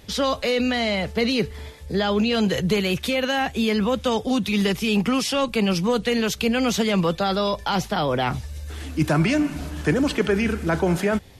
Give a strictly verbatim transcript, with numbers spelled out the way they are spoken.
So, em, eh, pedir la unión de la izquierda y el voto útil, decía incluso que nos voten los que no nos hayan votado hasta ahora. Y también tenemos que pedir la confianza